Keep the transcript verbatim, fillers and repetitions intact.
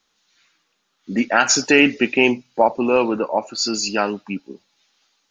The acetate became popular with the office's young people.